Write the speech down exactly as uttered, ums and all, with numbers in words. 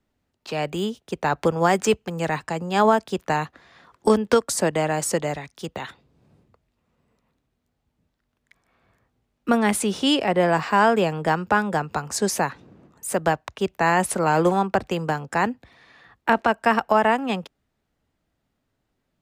Jadi, kita pun wajib menyerahkan nyawa kita untuk saudara-saudara kita. Mengasihi adalah hal yang gampang-gampang susah, sebab kita selalu mempertimbangkan apakah orang yang